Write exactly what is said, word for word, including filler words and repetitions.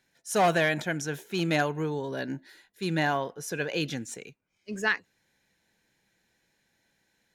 saw there in terms of female rule and female sort of agency. Exactly.